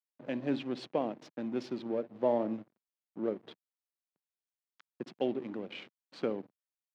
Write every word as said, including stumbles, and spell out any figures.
and his response, and this is what Vaughan wrote. It's Old English, so